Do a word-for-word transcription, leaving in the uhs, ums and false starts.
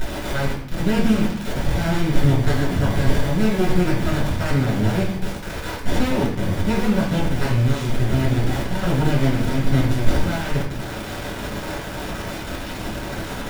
maybe time will have a problem, or maybe we're going to kind of stand on, right? So, given the hope that I'm not providing, I don't have any intention to try.